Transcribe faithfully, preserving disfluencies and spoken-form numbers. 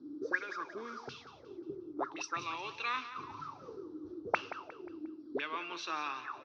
Fuera de Sahul. Aquí está la otra. Ya vamos a